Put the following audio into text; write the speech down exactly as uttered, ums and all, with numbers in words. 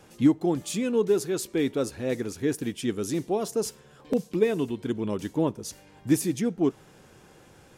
e o contínuo desrespeito às regras restritivas impostas, o Pleno do Tribunal de Contas decidiu por